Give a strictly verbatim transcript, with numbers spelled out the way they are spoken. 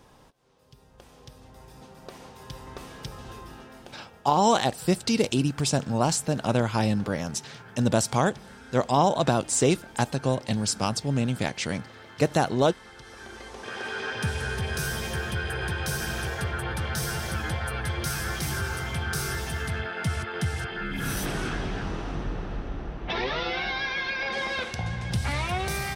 All at fifty to eighty percent less than other high-end brands. And the best part? They're all about safe, ethical, and responsible manufacturing. Get that lug...